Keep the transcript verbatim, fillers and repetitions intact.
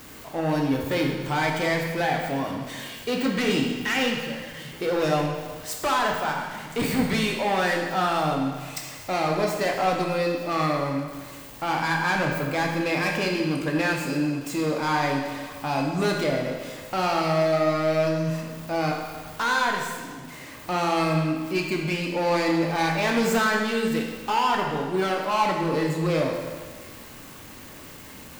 on your favorite podcast platform. It could be Anchor, it, well, Spotify. It could be on, um, uh, what's that other one? Um, uh, I, I don't forgot the name. I can't even pronounce it until I uh, look at it. Uh, uh, Odyssey. Um, it could be on uh, Amazon Music, Audible. We are on Audible as well.